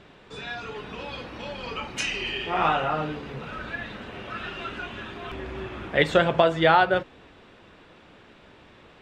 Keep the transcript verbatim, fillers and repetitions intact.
Caralho. É isso aí, rapaziada.